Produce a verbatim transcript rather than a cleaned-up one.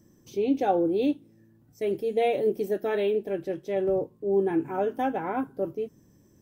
cinci aurii, se închide închizătoarea, intră cercelul una în alta, da? Tortița.